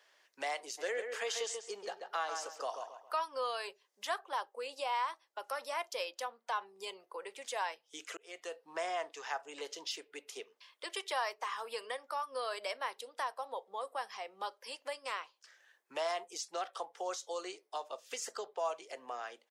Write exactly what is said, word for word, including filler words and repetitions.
Man is very precious in the eyes of God. Con người rất là quý giá và có giá trị trong tầm nhìn của Đức Chúa Trời. He created man to have relationship with him. Đức Chúa Trời tạo dựng nên con người để mà chúng ta có một mối quan hệ mật thiết với Ngài. Man is not composed only of a physical body and mind,